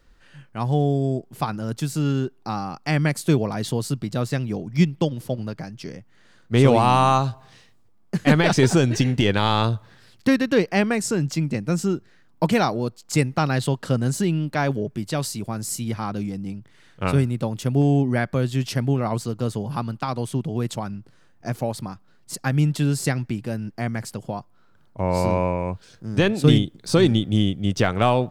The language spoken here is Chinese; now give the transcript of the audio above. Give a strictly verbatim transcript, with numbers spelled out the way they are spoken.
然后反而就是啊、呃、，Air Max 对我来说是比较像有运动风的感觉。没有啊 ，Air Max 也是很经典啊。对对对 ，Air Max 是很经典，但是 OK 啦，我简单来说，可能是应该我比较喜欢嘻哈的原因，啊、所以你懂，全部 rapper 就全部饶舌歌手，他们大多数都会穿 Air Force 嘛。I mean 就是相比跟 Air Max 的话。哦，嗯，你所以你所以你你你讲到